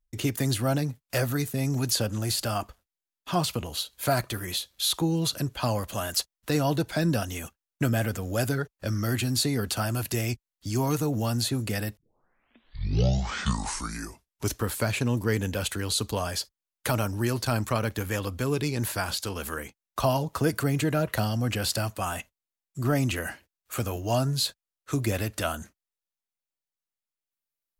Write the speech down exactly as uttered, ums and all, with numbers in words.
To keep things running, everything would suddenly stop. Hospitals, factories, schools, and power plants, they all depend on you. No matter the weather, emergency, or time of day, you're the ones who get it. We're here for you. With professional-grade industrial supplies. Count on real-time product availability and fast delivery. Call, click Grainger dot com, or just stop by. Grainger, for the ones who get it done.